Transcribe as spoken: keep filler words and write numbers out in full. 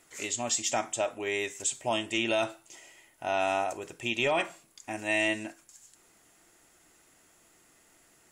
is nicely stamped up with the supply and dealer uh, with the P D I, and then